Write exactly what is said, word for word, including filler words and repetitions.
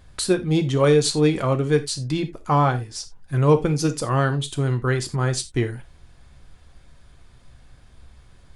looks at me joyously out of its deep eyes and opens its arms to embrace my spirit.